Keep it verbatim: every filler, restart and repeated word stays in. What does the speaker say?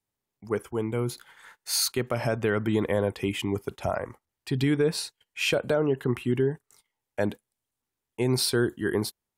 with Windows, skip ahead, there will be an annotation with the time. To do this, shut down your computer and insert your inst